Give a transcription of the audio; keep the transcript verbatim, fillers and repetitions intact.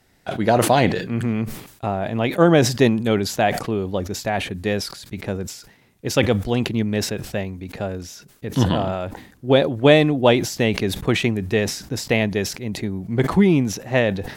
we got to find it. Mm-hmm. Uh, and like Hermes didn't notice that clue of like the stash of discs because it's it's like a blink and you miss it thing because it's mm-hmm. uh, when, when Whitesnake is pushing the disc, the stand disc into McQueen's head,